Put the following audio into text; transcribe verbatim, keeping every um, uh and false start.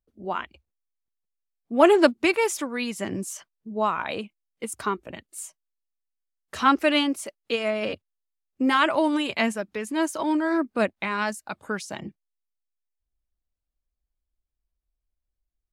why. One of the biggest reasons why is confidence. Confidence it, not only as a business owner, but as a person.